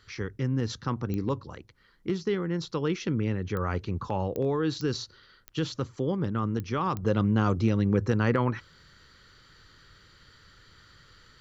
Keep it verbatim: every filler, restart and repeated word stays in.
in this company look like? Is there an installation manager I can call, or is this just the foreman on the job that I'm now dealing with and I don't